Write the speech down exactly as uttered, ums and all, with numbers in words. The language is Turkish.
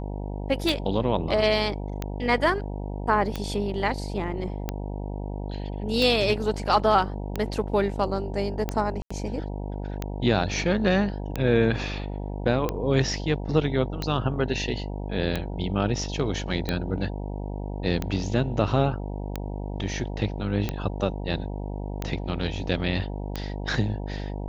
Peki Olur vallahi. e, neden tarihi şehirler yani? Niye egzotik ada, metropol falan değil de tarihi şehir? Ya şöyle e, ben o eski yapıları gördüğüm zaman hem böyle şey e, mimarisi çok hoşuma gidiyor. Yani böyle e, bizden daha düşük teknoloji, hatta yani teknoloji demeye